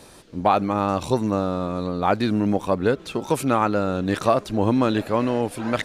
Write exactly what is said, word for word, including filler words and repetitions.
بعد ما خضنا العديد من المقابلات وقفنا على نقاط مهمة اللي كانوا في المحكمة